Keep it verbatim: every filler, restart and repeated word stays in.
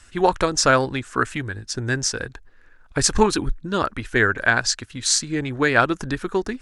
He walked on silently for a few minutes and then said, "I suppose it would not be fair to ask if you see any way out of the difficulty?"